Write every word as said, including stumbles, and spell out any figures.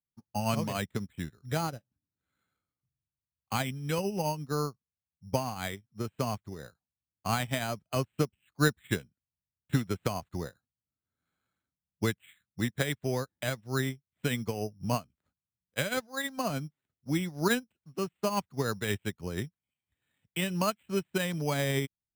on okay. my computer. Got it. I no longer buy the software. I have a subscription to the software, which we pay for every single month. Every month, we rent the software, basically, in much the same way